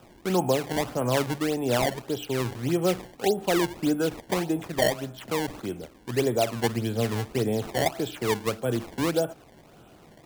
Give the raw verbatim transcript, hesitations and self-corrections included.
e no Banco Nacional de D N A de pessoas vivas ou falecidas com identidade desconhecida. O delegado da Divisão de Referência à Pessoa Desaparecida